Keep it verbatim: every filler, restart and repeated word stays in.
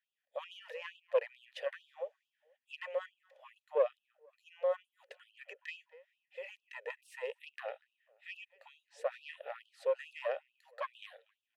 ᱩᱱᱤᱭᱟᱜ ᱨᱮᱭᱟᱜ ᱯᱟᱨᱮᱢᱤᱧ ᱪᱷᱟᱲᱟᱭᱚ ᱤᱱᱟᱹᱢᱟᱱ ᱦᱚᱭᱠᱚᱣᱟ ᱤᱱᱢᱟᱱ ᱩᱛᱱᱟᱹᱭᱟ ᱜᱮᱛᱮᱭᱚ ᱦᱤᱲᱤᱡ ᱛᱮᱫᱮᱫ ᱥᱮ ᱮᱠᱟ ᱦᱤᱲᱤᱡ ᱠᱚ ᱥᱟᱦᱤᱭᱟ ᱟᱭ ᱥᱚᱞᱦᱮᱭᱟ ᱠᱚ ᱠᱟᱹᱢᱤᱭᱟ